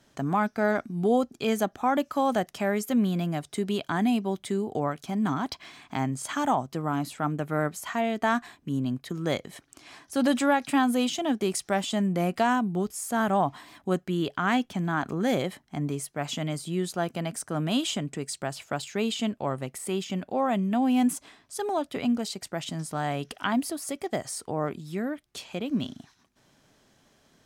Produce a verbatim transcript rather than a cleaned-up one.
The marker 못 is a particle that carries the meaning of to be unable to or cannot, and 살아 derives from the verb 살다, meaning to live. So the direct translation of the expression 내가 못 살아 would be I cannot live, and the expression is used like an exclamation to express frustration or vexation or annoyance, similar to English expressions like I'm so sick of this or you're kidding me.